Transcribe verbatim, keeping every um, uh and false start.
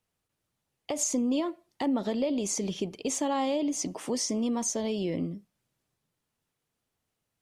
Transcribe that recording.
Ass-nni, Ameɣlal isellek-d Isṛayil seg ufus n Imaṣriyen.